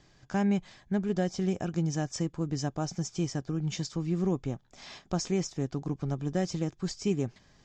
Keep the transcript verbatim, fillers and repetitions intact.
наблюдателей Организации по безопасности и сотрудничеству в Европе. Впоследствии эту группу наблюдателей отпустили.